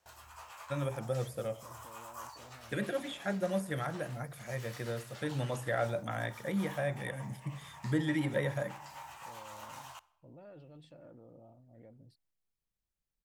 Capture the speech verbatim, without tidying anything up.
انا بحبها بصراحه. فهو طب انت صراحة. ما فيش حد مصري معلق معاك في حاجه كده؟ فيلم مصري علق معاك اي حاجه يعني؟ باللي باي حاجه. آه والله أشغال شقة ده عجبني.